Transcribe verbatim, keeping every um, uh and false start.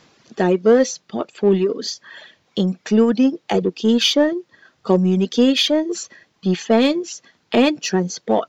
diverse portfolios, including education, communications, defense, and transport.